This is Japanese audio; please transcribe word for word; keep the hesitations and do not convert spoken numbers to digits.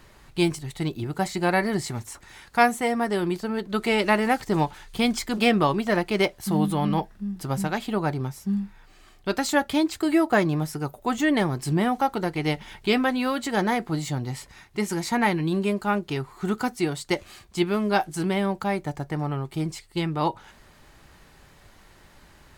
現地の人にいぶかしがられる始末。完成までを見届けられなくても建築現場を見ただけで想像の翼が広がります。うんうんうん、私は建築業界にいますが、ここじゅうねんは図面を描くだけで現場に用事がないポジションです。ですが社内の人間関係をフル活用して自分が図面を描いた建物の建築現場を